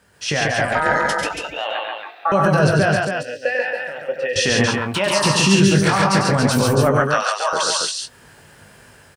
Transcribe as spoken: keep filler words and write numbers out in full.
Shatter. Whoever does best at competition gets to choose the consequence for whoever does worse.